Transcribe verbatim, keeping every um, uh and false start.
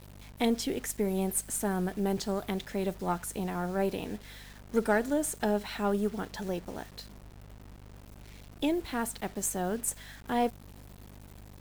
and to experience some mental and creative blocks in our writing, regardless of how you want to label it. In past episodes, I've